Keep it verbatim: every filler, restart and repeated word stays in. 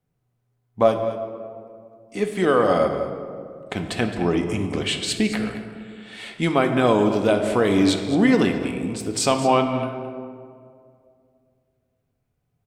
But if you're a contemporary English speaker, you might know that that phrase really means that someone